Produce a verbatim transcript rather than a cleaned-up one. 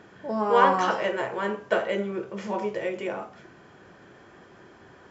one cup and like one third and you vomited everything out